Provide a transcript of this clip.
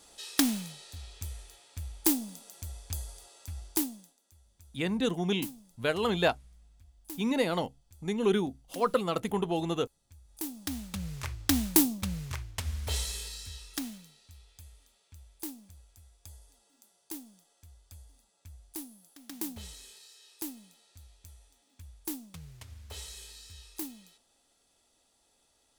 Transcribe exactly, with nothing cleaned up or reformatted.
എന്റെ റൂമിൽ വെള്ളമില്ല. ഇങ്ങനെയാണോ നിങ്ങൾ ഒരു ഹോട്ടൽ നടത്തിക്കൊണ്ടു പോകുന്നത്?